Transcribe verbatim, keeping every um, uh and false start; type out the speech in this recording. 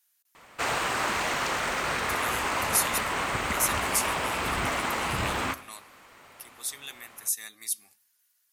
Que posiblemente sea el mismo.